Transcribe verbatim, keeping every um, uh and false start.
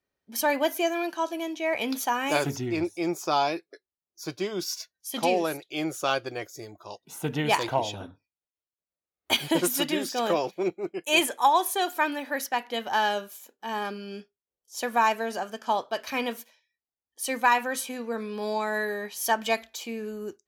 Sorry, what's the other one called again, Jer? Inside? That's in, inside. Seduced, Seduced, colon, inside the Nexium cult. Seduced, yeah. colon. Seduced, Seduced colon. colon. Is also from the perspective of um, survivors of the cult, but kind of survivors who were more subject to